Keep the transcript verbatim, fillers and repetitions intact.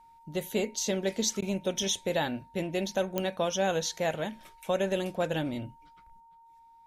De fet, sembla que estiguin tots esperant, pendents d'alguna cosa a l'esquerra, fora de l'enquadrament.